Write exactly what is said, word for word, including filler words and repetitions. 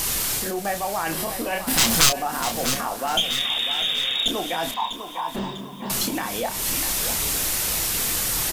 รู้ไหมเมื่อวานเพื่อนเขามาหาผมถามว่าลูกงานที่ไหนอ่ะ